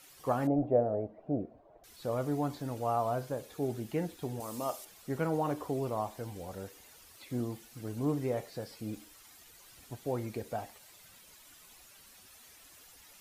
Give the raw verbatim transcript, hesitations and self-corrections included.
Grinding generates heat. So every once in a while, as that tool begins to warm up, you're going to want to cool it off in water to remove the excess heat before you get back